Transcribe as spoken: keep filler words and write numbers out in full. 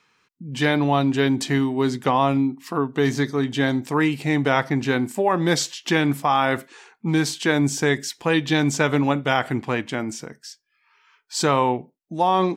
Gen one, Gen two was gone for basically Gen three, came back in Gen four, missed Gen five, missed Gen six, played Gen seven, went back and played Gen six. So long,